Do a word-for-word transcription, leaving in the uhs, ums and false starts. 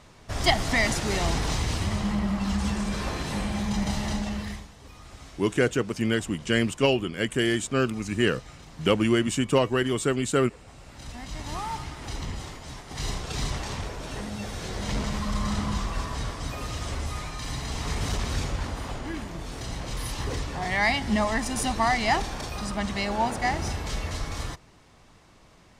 Death Ferris wheel. We'll catch up with you next week. James Golden, a k a. Snerdley, with you here. W A B C Talk Radio seventy-seven. Alright, alright. No Ursa so far, yeah? Just a bunch of A W O Ls, guys.